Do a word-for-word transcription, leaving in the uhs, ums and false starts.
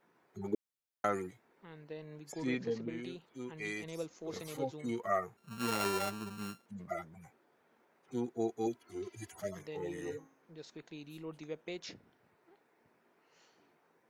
Google Arrow. And then we go to C W accessibility two and eight enable force enable four zoom. Q R D L one B Bagno two thousand two. It can Then we will just quickly reload the web page.